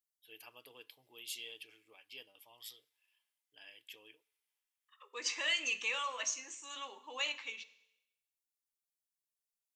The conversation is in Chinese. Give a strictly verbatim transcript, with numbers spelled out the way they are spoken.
所以他们都会通过一些就是软件的方式来交友。我觉得你给了我新思路，我也可以。